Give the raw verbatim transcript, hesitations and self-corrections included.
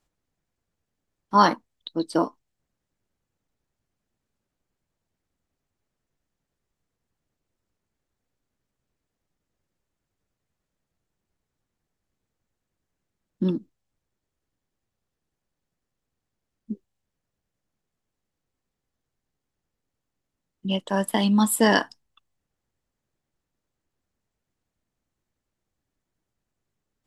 はい。どうぞ。うん。ありがとうございます。